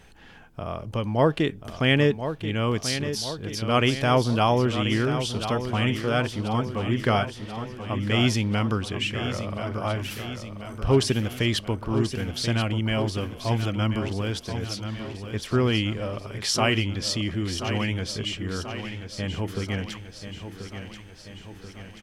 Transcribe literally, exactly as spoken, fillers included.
Uh, but market, plan it, uh, market, you know, it's, plan it's, market, it's you know, about eight thousand dollars a year, so start planning for that if you want. But we've got amazing members this year. Uh, I've uh, posted in the Facebook group and have sent out emails of, of the members list, and it's, it's really uh, exciting to see who is joining us this year and hopefully going to